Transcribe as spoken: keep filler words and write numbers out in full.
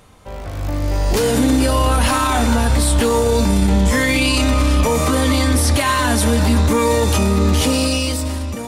Wearing your heart like a stolen dream, opening skies with your broken keys.